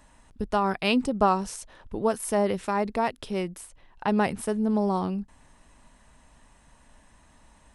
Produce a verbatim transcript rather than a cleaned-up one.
But thar ain't a boss but what said if I'd got kids, I might send them along.